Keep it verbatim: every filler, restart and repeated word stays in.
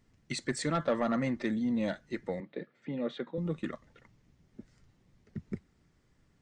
Ispezionata vanamente linea e ponte fino al secondo chilometro.